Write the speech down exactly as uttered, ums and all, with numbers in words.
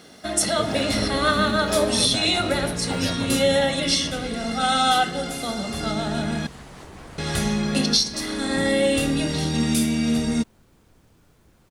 Tell me how, year after year, you show your heart will fall apart. Each time you hear